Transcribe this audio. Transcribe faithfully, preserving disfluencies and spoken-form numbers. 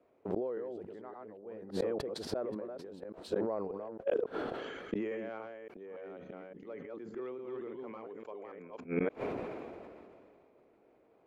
lawyers, like, you're not going to win, so take the settlement and run with it. Yeah, yeah, yeah. Like, is Guerrilla going to come out with fucking